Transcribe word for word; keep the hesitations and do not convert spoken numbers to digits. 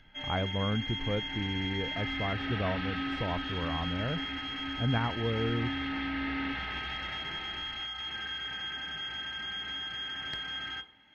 I learned to put the Xbox development software on there, and that was